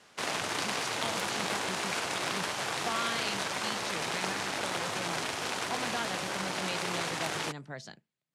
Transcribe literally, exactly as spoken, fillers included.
fine features. You don't have to fill it with your heart. Oh my God, that's the most amazing yoga deficit in person.